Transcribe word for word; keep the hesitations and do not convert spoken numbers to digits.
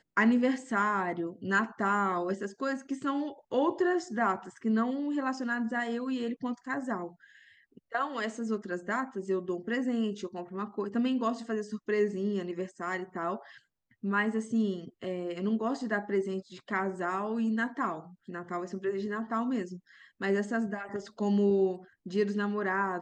aniversário, Natal, essas coisas que são outras datas, que não relacionadas a eu e ele quanto casal. Então, essas outras datas eu dou um presente, eu compro uma coisa. Também gosto de fazer surpresinha, aniversário e tal. Mas, assim, é, eu não gosto de dar presente de casal e Natal. Natal vai ser um presente de Natal mesmo. Mas essas datas como Dia dos Namorados,